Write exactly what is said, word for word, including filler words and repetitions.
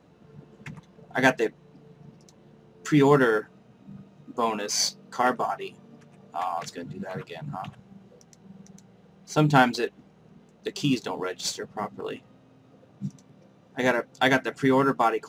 I got the pre-order bonus car body. Oh, it's gonna do that again, huh? Sometimes it the keys don't register properly. I got a I got the pre-order body